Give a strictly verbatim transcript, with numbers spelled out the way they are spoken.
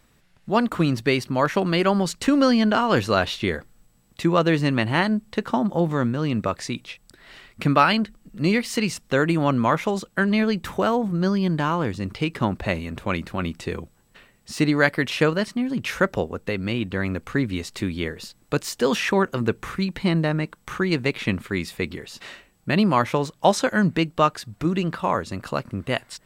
One Queens-based marshal made almost two million dollars last year. Two others in Manhattan took home over a million bucks each. Combined, New York City's thirty-one marshals earned nearly twelve million dollars in take-home pay in twenty twenty-two. City records show that's nearly triple what they made during the previous two years, but still short of the pre-pandemic, pre-eviction freeze figures. Many marshals also earn big bucks booting cars and collecting debts.